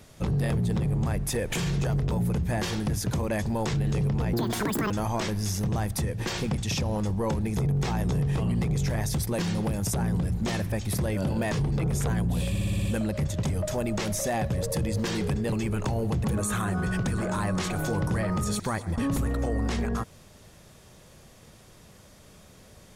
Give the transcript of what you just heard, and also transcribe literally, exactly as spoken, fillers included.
The damage a nigga might tip. Drop it both for the passion and just a Kodak moment. A nigga might tip. And the harder this is a life tip. Can't get your show on the road, niggas need a pilot. You niggas trash, so slaving away on silent. Matter of fact, you slave no matter who niggas sign with. Let me look at your deal. twenty-one Savage. To these Millie Vanilla don't even own what the Dennis Hyman. Billie Eilish got four Grammys, it's frightening. It's like old nigga.